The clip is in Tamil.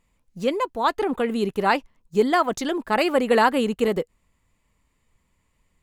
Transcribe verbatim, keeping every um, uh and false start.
என்ன பாத்திரம் கழுவி இருக்கிறாய்? எல்லாவற்றிலும் கறைவரிகளாக இருக்கிறது.